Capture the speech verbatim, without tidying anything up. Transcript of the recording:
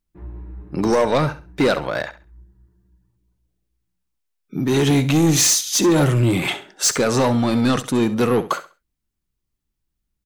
Глава первая. «Берегись, стерни», — сказал мой мертвый друг.